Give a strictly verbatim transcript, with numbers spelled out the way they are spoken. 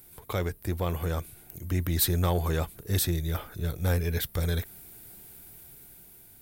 kaivettiin vanhoja B B C-nauhoja esiin ja, ja näin edespäin. Eli